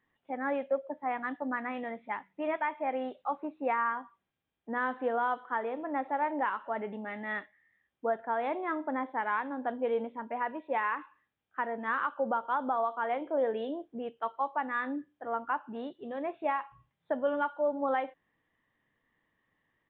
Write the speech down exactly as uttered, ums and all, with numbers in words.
channel YouTube kesayangan pemanah Indonesia, Pineta Cherry Official. Nah, Vlog, kalian penasaran nggak aku ada di mana? Buat kalian yang penasaran, nonton video ini sampai habis ya. Karena aku bakal bawa kalian keliling di toko panahan terlengkap di Indonesia. Sebelum aku mulai